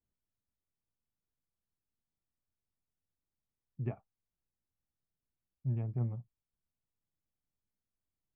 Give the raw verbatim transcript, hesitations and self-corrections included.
Ya, ya entiendo.